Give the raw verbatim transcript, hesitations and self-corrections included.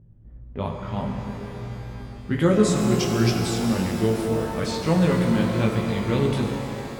dot com. Regardless of which version of sonar you go for, I strongly recommend having a relative